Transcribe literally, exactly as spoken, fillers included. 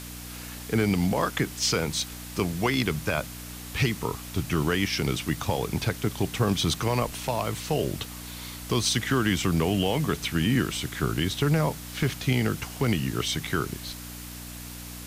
And in the market sense, the weight of that paper, the duration as we call it in technical terms, has gone up five-fold. Those securities are no longer three-year securities. They're now fifteen or twenty-year securities.